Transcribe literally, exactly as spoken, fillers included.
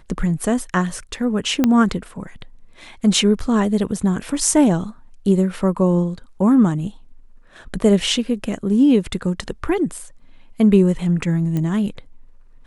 The princess asked her what she wanted for it, and she replied that it was not for sale, either for gold or money, but that if she could get leave to go to the prince and be with him during the night,